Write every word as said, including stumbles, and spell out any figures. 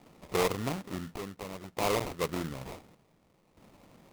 Torna i intenten evitar les gavines.